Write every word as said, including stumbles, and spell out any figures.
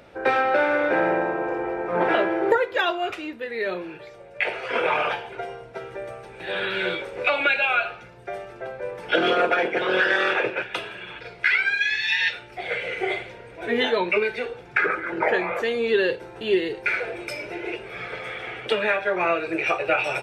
Frick y'all want these videos. Oh my god. Oh my god. And he gonna continue to eat it. Don't have after a while, it doesn't get hot, that hot.